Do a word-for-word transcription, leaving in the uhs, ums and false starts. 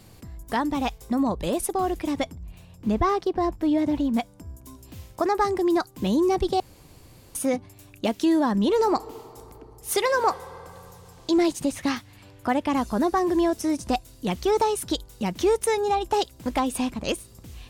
頑張れ野茂ベースボールクラブ、ネバーギブアップユアドリーム。この番組のメインナビゲーター、野球は見るのもするのもいまいちですが、これからこの番組を通じて野球大好き野球通になりたい向井さやかです。